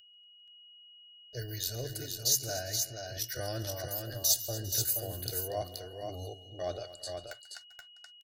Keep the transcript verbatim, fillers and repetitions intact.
The resultant slag is drawn off and spun to form the rock wool product.